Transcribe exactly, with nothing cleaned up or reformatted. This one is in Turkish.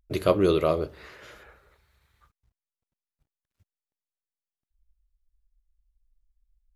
DiCaprio'dur abi.